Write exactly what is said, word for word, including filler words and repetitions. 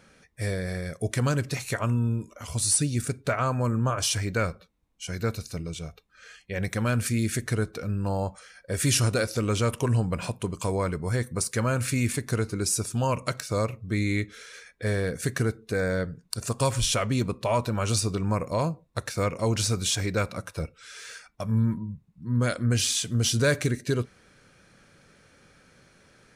آه وكمان بتحكي عن خصوصية في التعامل مع الشهيدات، شهيدات الثلاجات. يعني كمان في فكرة انه في شهداء الثلاجات كلهم بنحطوا بقوالب وهيك، بس كمان في فكرة الاستثمار اكثر بفكرة الثقافة الشعبية بالتعاطي مع جسد المرأة اكثر او جسد الشهيدات اكثر. مش مش ذاكر كتير